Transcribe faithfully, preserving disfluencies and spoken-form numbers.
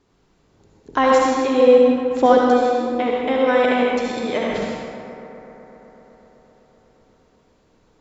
I C A, four D, and M I N D E F.